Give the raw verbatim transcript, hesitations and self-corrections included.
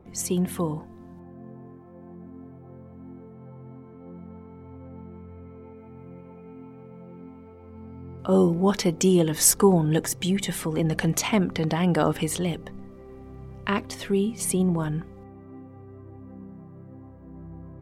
Scene four. Oh, what a deal of scorn looks beautiful in the contempt and anger of his lip. Act three, Scene one.